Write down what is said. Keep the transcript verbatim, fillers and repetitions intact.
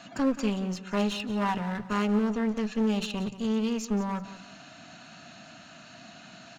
contains fresh water. By modern definition, it is more